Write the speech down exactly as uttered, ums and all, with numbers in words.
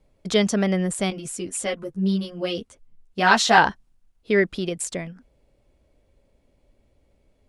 The gentleman in the sandy suit said with meaning weight. Yasha, he repeated sternly.